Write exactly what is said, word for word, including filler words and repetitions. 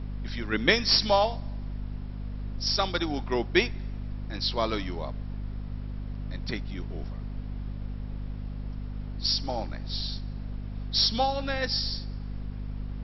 If you remain small, somebody will grow big and swallow you up and take you over. Smallness. Smallness